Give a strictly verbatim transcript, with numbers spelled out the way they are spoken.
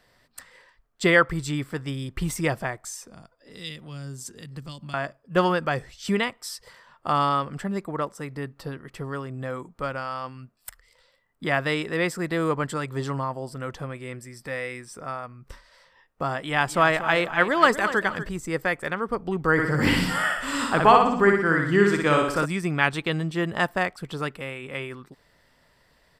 J R P G for the P C F X. Uh, it was developed by development by Hunex. Um, I'm trying to think of what else they did to to really note, but um, yeah, they, they basically do a bunch of like visual novels and Otome games these days. Um, but yeah, so, yeah, I, so I, I, I realized I after I got my P C F X, I never put Blue Breaker in. I bought Blue Breaker years ago because I was using Magic Engine F X, which is like a a